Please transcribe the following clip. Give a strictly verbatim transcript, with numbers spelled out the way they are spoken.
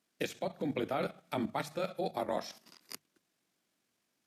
Es pot completar amb pasta o arròs.